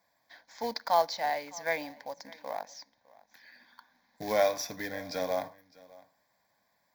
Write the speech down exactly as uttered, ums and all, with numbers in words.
Food culture is very important for us. Well, Sabina and Jara,